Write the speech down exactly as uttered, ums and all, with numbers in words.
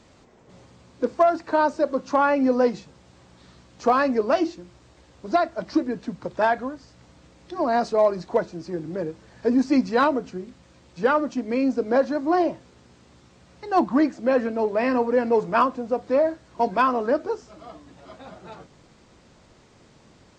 The first concept of triangulation. Triangulation was that attributed to Pythagoras? I'm going to answer all these questions here in a minute. As you see, geometry, geometry means the measure of land. Ain't no Greeks measuring no land over there in those mountains up there on Mount Olympus.